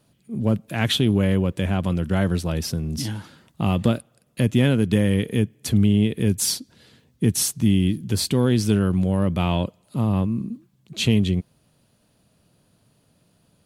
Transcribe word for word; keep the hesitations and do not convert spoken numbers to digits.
what actually weigh what they have on their driver's license. Yeah. Uh, but at the end of the day, it to me, it's it's the the stories that are more about um, changing